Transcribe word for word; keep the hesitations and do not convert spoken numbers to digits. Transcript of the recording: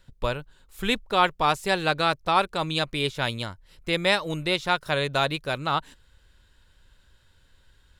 पर फ्लिपकार्ट पासेआ लगातार कमियां पेश आइयां ते में उं'दे शा खरीदारी करना